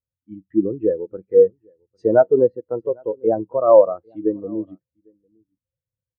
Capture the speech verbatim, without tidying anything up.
il più longevo, perché se è nato nel settantotto e ancora ora si vende musica